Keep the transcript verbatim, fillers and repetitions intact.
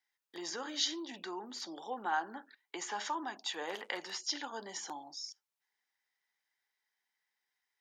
Les origines du dôme sont romanes et sa forme actuelle est de style Renaissance.